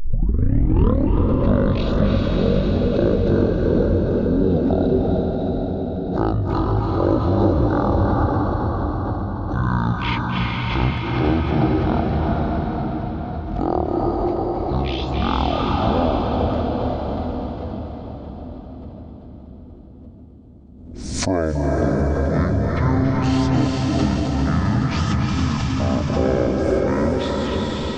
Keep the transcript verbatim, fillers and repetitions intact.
From